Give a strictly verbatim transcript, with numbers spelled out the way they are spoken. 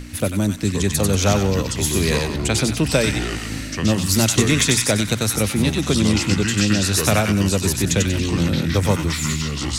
fragmenty, gdzie co leżało, opisuje. Czasem tutaj no, w znacznie większej skali katastrofy nie tylko nie mieliśmy do czynienia ze starannym zabezpieczeniem dowodów